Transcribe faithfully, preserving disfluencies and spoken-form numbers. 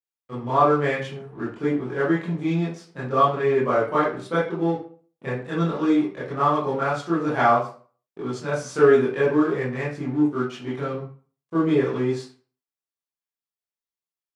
A modern mansion, replete with every convenience and dominated by a quite respectable and eminently economical master of the house, it was necessary that Edward and Nancy Rupert should become, for me at least,